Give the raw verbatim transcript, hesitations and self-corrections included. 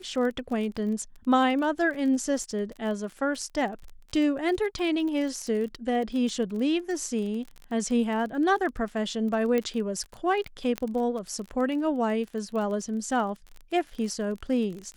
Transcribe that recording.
short acquaintance, my mother insisted, as a first step to entertaining his suit, that he should leave the sea, as he had another profession by which he was quite capable of supporting a wife as well as himself, if he so pleased.